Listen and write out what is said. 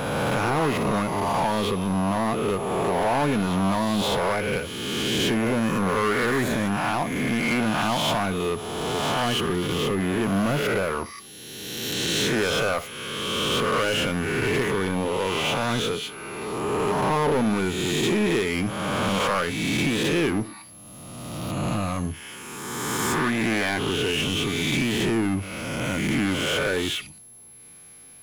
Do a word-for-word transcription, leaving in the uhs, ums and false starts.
power is going to cause a non, the volume is non-selective. So you're going to invert everything out, even outside of the high screws, so you get much better C S F suppression, particularly in the lower slices. The problem with two D, I'm sorry, T two, um, three D acquisitions with the T two uh, U phase